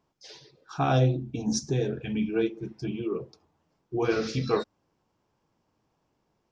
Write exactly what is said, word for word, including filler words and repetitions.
Hay instead emigrated to Europe, where he performed.